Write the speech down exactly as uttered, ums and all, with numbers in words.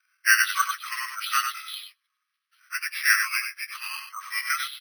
And it's like a calmer sentence. And you can't really be calm or focused.